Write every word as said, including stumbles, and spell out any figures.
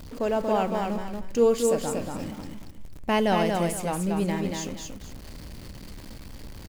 نیکولا بارمن جورج صدا میکنه. بله آقای تسلا میبینم ایشون.